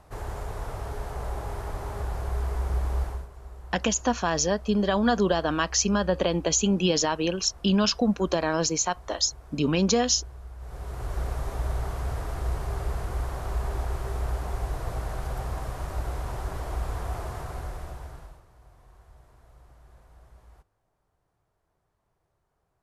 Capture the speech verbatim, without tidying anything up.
Aquesta fase tindrà una durada màxima de trenta-cinc dies hàbils i no es computaran els dissabtes, diumenges